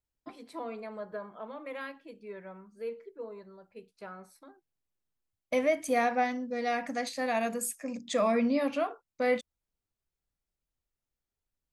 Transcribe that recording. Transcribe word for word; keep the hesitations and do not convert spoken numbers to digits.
Hiç oynamadım ama merak ediyorum. Zevkli bir oyun mu peki Cansu? Evet ya ben böyle arkadaşlar arada sıkıldıkça oynuyorum. Böyle